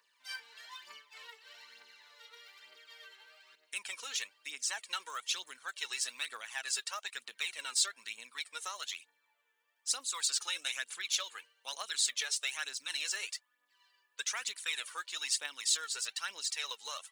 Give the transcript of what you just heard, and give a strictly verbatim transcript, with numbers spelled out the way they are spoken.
In conclusion, the exact number of children Hercules and Megara had is a topic of debate and uncertainty in Greek mythology. Some sources claim they had three children, while others suggest they had as many as eight. The tragic fate of Hercules' family serves as a timeless tale of love,